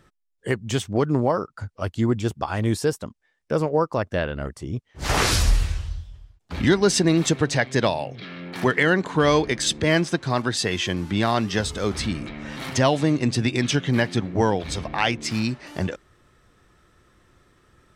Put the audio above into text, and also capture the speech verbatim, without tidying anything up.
it just wouldn't work. Like you would just buy a new system. It doesn't work like that in O T. You're listening to Protect It All, where Aaron Crow expands the conversation beyond just O T, delving into the interconnected worlds of I T and